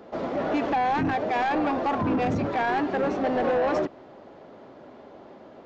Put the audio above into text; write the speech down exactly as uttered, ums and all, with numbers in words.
Kita akan mengkoordinasikan terus-menerus